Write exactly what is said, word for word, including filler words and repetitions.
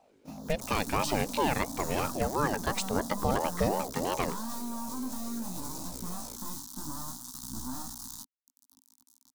pitkäaikaisia ja kierrättäviä jo vuonna kaksituhattakolmekymmentä niiden